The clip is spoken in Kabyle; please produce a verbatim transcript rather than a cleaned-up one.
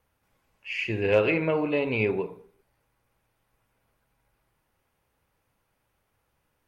Cedhaɣ imawlan-iw.